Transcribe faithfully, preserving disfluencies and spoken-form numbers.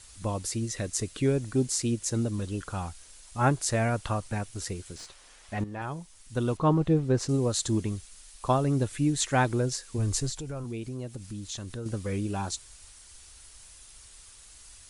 Bobbsies had secured good seats in the middle car. Aunt Sarah thought that the safest. And now the locomotive whistle was tooting, calling the few stragglers who insisted on waiting at the beach until the very last.